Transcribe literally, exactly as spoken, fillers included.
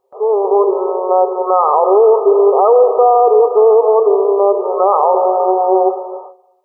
بمعروف أو فارقوهن بمعروف